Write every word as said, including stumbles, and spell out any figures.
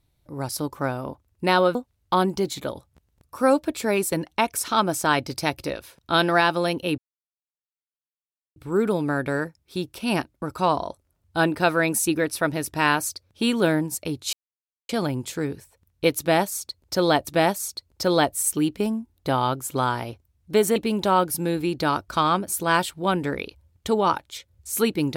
Russell Crowe. Now on digital. Crowe portrays an ex-homicide detective unraveling a brutal murder he can't recall. Uncovering secrets from his past, he learns a ch- chilling truth. It's best to let best to let sleeping dogs lie. Visit sleeping dogs movie dot com slash Wondery to watch Sleeping